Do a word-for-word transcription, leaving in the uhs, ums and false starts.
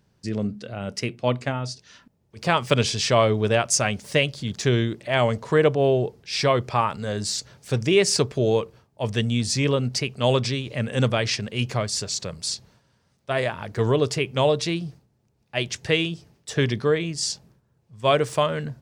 New Zealand uh, Tech Podcast. We can't finish the show without saying thank you to our incredible show partners for their support of the New Zealand technology and innovation ecosystems. They are Gorilla Technology, H P, Two Degrees, Vodafone,